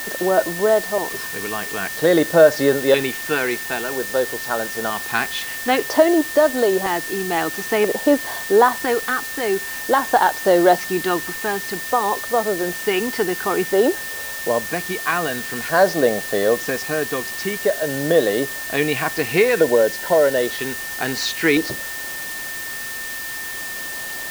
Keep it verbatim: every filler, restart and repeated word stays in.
Were red hot. They were like that. Clearly Percy isn't the only furry fella with vocal talents in our patch. Now, Tony Dudley has emailed to say that his Lhasa Apso, Lhasa Apso rescue dog prefers to bark rather than sing to the Corrie theme. While Becky Allen from Haslingfield says her dogs Tika and Millie only have to hear the words coronation and street